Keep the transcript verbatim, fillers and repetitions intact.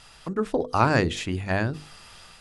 Wonderful eyes she has.